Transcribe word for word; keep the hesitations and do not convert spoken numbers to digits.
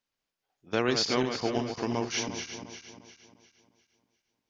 There is no phone promotion.